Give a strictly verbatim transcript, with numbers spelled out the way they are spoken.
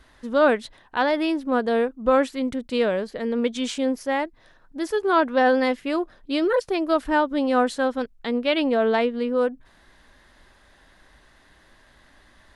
words, Aladdin's mother burst into tears, and the magician said, "This is not well, nephew. You must think of helping yourself and, and getting your livelihood."